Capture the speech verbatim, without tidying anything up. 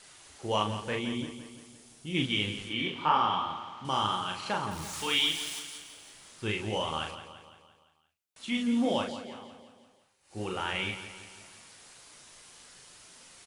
广飞欲饮琵琶马上催，醉卧君莫笑，古来